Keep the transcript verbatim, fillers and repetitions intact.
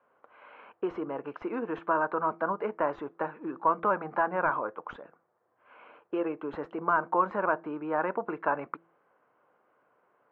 Esimerkiksi Yhdysvallat on ottanut etäisyyttä Y K:n toimintaan ja rahoitukseen. Erityisesti maan konservatiivi- ja republikaani